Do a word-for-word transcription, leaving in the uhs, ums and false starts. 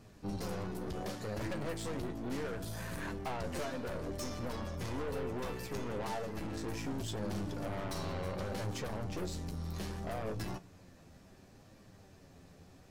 and actually years uh, trying to you know really work through a lot of these issues and uh, and challenges. Uh,